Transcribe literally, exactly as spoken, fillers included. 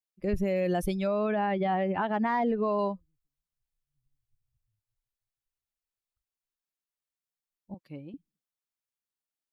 que se, la señora, ya hagan algo. Ok.